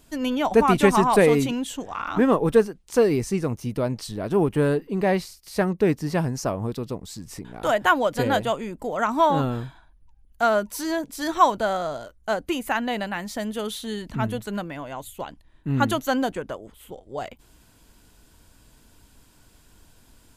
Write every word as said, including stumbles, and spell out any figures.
你有话就好好说清楚啊。没有，我觉得 这, 这也是一种极端值啊，就我觉得应该相对之下很少人会做这种事情啊。对，但我真的就遇过，然后、嗯、呃之之后的呃第三类的男生，就是他就真的没有要算、嗯、他就真的觉得无所谓。